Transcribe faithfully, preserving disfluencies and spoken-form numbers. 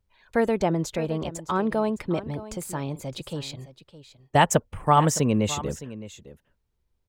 further demonstrating its ongoing commitment to science education. That's a promising initiative.